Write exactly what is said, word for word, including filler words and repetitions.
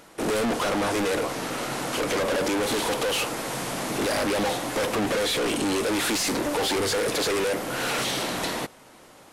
deben buscar más dinero, porque el operativo es muy costoso. Ya habíamos puesto un precio y, y era difícil conseguir ese, ese dinero.